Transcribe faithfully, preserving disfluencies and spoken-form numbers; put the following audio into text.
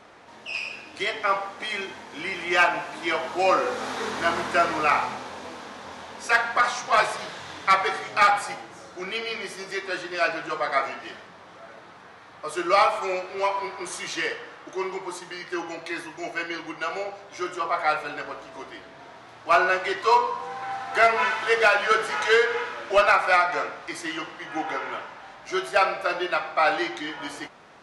Gen un pile Liliane Pierre-Paul dans le là. Ça n'a pas choisi avec article pour ni ministre ni directeur général de Dieu pas venir. Parce que là, ils font un sujet, où on a une possibilité, où on a quinze ou vingt mille gouttes dans le monde, je ne dis pas qu'elle fait n'importe qui côté. Ou dans le ghetto, gang légal dit que on a fait un gang, et c'est le plus gros gang là. Je dis à m'entendre, n'a pas parlé que de sécurité.